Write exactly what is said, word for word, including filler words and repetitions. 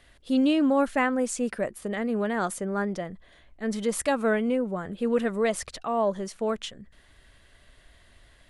He knew more family secrets than anyone else in London, and to discover a new one he would have risked all his fortune.